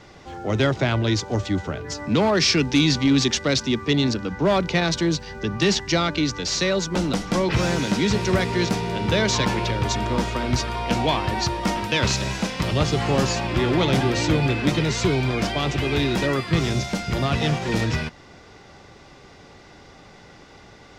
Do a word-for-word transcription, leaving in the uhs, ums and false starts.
or their families or few friends. Nor should these views express the opinions of the broadcasters, the disc jockeys, the salesmen, the program and music directors, and their secretaries and girlfriends and wives and their staff. Unless, of course, we are willing to assume that we can assume the responsibility that their opinions will not influence